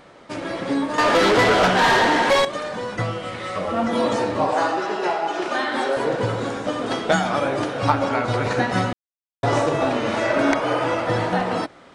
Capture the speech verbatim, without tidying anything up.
لا، هذا حق